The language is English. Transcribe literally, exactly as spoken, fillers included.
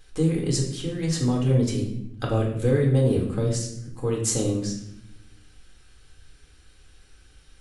There is a curious modernity about very many of Christ's recorded sayings.